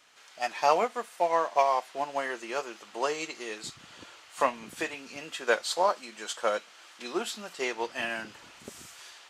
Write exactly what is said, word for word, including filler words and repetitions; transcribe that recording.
And however far off one way or the other the blade is from fitting into that slot you just cut, you loosen the table and